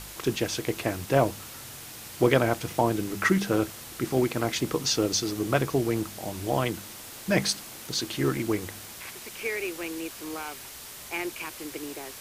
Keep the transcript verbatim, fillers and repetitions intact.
to Jessica Kandel. We're going to have to find and recruit her before we can actually put the services of the medical wing online. Next, the security wing. The security wing needs some love, and Captain Benitez.